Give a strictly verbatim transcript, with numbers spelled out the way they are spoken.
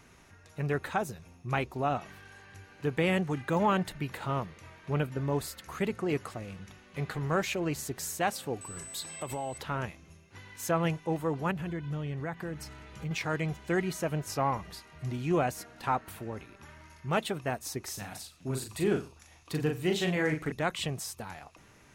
and their cousin, Mike Love. The band would go on to become one of the most critically acclaimed and commercially successful groups of all time, selling over one hundred million records and charting thirty-seven songs in the U S Top forty. Much of that success was due to the visionary production style